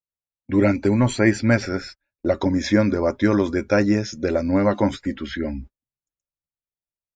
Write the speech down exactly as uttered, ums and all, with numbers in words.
Durante unos seis meses, la comisión debatió los detalles de la nueva Constitución.